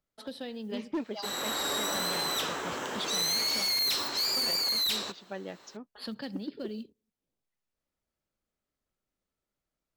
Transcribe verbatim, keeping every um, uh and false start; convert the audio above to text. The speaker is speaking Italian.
Solo in inglese che si chiama pesce pagliaccio, pesce pagliaccio. Corretto, un pesce pagliaccio. Son carnivori?